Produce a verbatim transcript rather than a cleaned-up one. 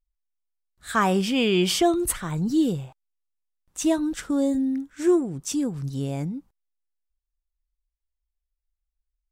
海日生残夜，江春入旧年。